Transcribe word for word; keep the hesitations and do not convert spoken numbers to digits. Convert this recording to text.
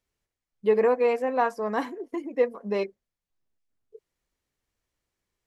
Yo creo que esa es la zona de, de